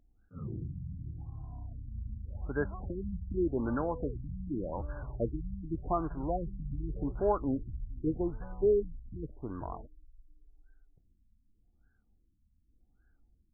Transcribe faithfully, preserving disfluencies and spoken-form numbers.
For this same state in the north of Israel, as it becomes less and less important, is a big question mark.